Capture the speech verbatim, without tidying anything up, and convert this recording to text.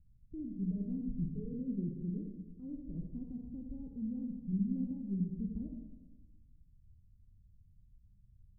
সেই গুদামৰ ভিতৰলৈ গৈছিলোঁ আৰু পচা কাঠৰ পৰা ওলোৱা ঘিণ লগা গোন্ধটো পাই